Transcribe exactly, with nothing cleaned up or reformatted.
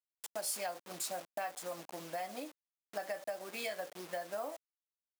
especial concertats o amb conveni, la categoria de cuidador